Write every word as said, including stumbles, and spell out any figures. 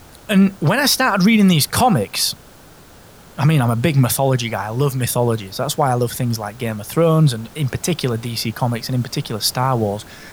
And when I started reading these comics, I mean, I'm a big mythology guy. I love mythology. So that's why I love things like Game of Thrones and in particular D C Comics and in particular Star Wars.